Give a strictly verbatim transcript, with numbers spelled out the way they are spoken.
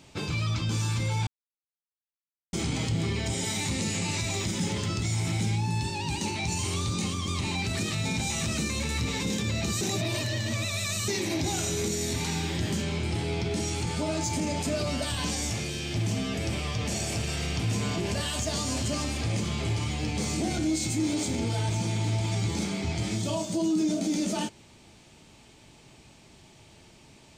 Can't tell lies. Lies on the tongue. When the streets are rising. Don't believe me if I